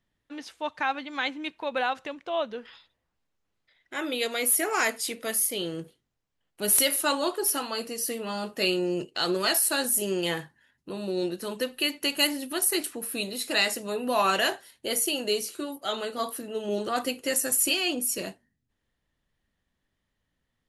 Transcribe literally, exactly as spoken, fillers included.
me sufocava demais e me cobrava o tempo todo. Amiga, mas sei lá, tipo assim. Você falou que sua mãe e sua irmã tem, ela não é sozinha no mundo, então não tem porque ter queda de você. Tipo, filhos crescem, vão embora, e assim, desde que o- a mãe coloca o filho no mundo, ela tem que ter essa ciência.